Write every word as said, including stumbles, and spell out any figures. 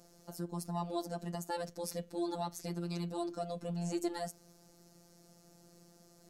Стимуляцию костного мозга предоставят после полного обследования ребенка, но приблизительная